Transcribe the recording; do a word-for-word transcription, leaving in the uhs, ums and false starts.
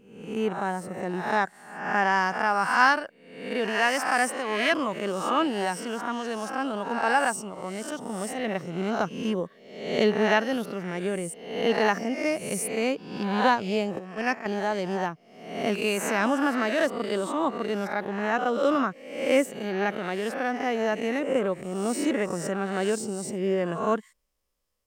ir para socializar, para trabajar prioridades para este gobierno, que lo son, y así lo estamos demostrando, no con palabras, sino con hechos, como es el envejecimiento activo, el cuidar de nuestros mayores, el que la gente esté y viva bien, con buena calidad de vida, el que seamos más mayores, porque lo somos, porque nuestra comunidad autónoma es la que mayor esperanza de vida tiene, pero que no sirve con ser más mayor si no se vive mejor.